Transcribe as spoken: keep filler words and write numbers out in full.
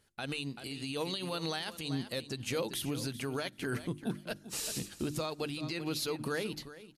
I mean, the only one laughing at the jokes was the director who, who thought what he did was so great.